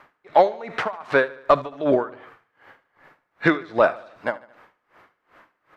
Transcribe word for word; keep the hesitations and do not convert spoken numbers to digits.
the only prophet of the Lord who is left. Now,